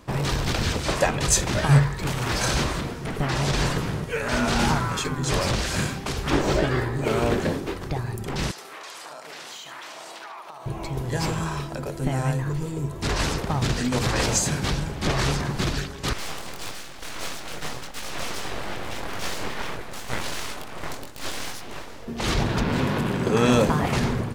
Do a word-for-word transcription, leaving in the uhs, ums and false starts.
Damn it. I should be swaying. Okay. Done. Yeah, I got the knife. In your face. Ugh.